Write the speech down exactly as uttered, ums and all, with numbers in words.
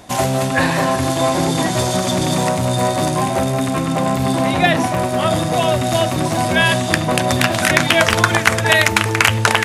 Hey guys, I'm going to subscribe. Give me your food today.